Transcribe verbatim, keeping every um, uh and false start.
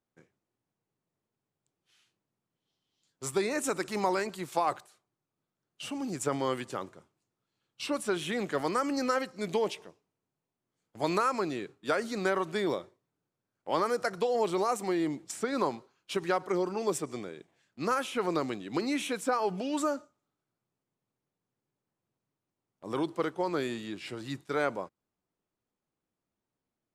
Здається, такий маленький факт. Що мені ця моавітянка? Що ця жінка? Вона мені навіть не дочка. Вона мені, я її не родила. Вона не так довго жила з моїм сином, щоб я пригорнулася до неї. Нащо вона мені? Мені ще ця обуза? Але Рут переконує її, що їй треба